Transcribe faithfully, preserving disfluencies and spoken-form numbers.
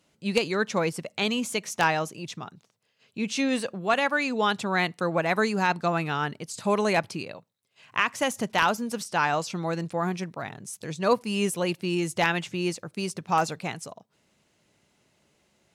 You get your choice of any six styles each month. You choose whatever you want to rent for whatever you have going on. It's totally up to you. Access to thousands of styles from more than four hundred brands. There's no fees, late fees, damage fees, or fees to pause or cancel.